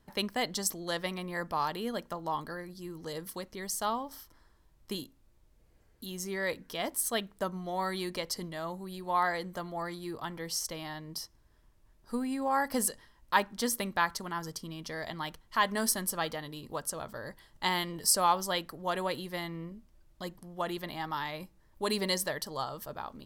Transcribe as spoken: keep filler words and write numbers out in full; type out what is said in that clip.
I think that just living in your body, like the longer you live with yourself, the easier it gets. Like the more you get to know who you are and the more you understand who you are. Because I just think back to when I was a teenager and like had no sense of identity whatsoever. And so I was like, what do I even, like, what even am I? What even is there to love about me?